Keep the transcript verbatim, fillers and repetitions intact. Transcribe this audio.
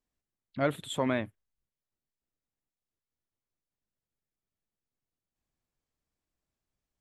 ألف وتسعمية.